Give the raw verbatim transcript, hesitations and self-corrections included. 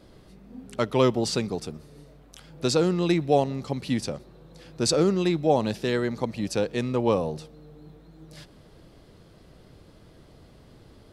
a global singleton. There's only one computer. There's only one Ethereum computer in the world.